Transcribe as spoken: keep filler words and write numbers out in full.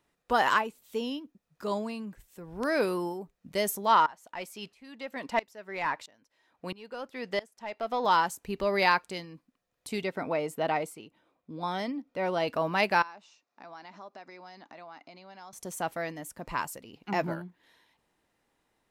But I think going through this loss, I see two different types of reactions. When you go through this type of a loss, people react in two different ways that I see. One, they're like, oh my gosh, I want to help everyone. I don't want anyone else to suffer in this capacity, mm-hmm. ever.